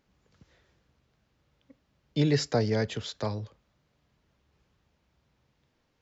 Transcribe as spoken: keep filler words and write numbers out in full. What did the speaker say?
Или стоять устал.